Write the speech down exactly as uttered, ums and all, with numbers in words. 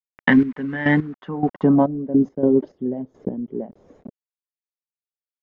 And the men talked among themselves less and less.